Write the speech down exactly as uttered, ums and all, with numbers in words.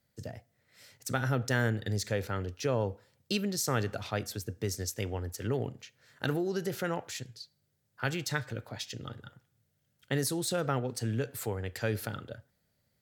today. It's about how Dan and his co-founder Joel even decided that Heights was the business they wanted to launch. And of all the different options, how do you tackle a question like that? And it's also about what to look for in a co-founder.